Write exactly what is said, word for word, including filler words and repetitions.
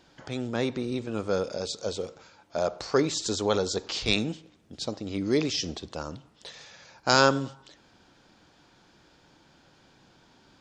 maybe even of a, as, as a, a priest as well as a king, something he really shouldn't have done. Um,